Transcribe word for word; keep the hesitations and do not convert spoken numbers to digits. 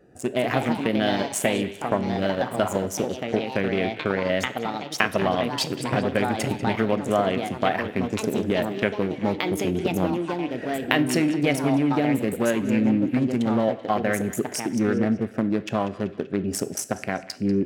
So it hasn't been uh, saved from the, the whole sort of portfolio career avalanche that's kind of overtaken everyone's lives by having to sort of, yeah, juggle multiple things at once. And so, yes, when you were younger, were you reading a lot? Are there any books that you remember from your childhood that really sort of stuck out to you